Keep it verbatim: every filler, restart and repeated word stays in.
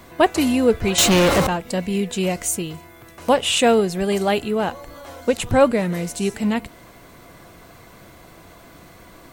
What do you appreciate about W G X C? What shows really light you up? Which programmers do you connect